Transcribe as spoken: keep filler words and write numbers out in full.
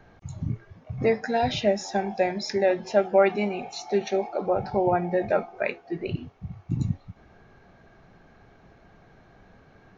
Their clash has sometimes led subordinates to joke about who won the dogfight today.